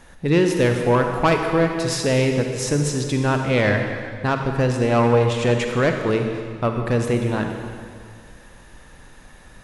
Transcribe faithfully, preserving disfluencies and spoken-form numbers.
It is, therefore, quite correct to say that the senses do not err, not because they always judge correctly, but because they do not